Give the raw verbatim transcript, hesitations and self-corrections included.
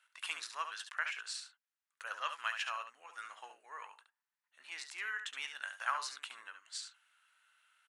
The king's love is precious, but I love my child more than the whole world, and he is dearer to me than a thousand kingdoms.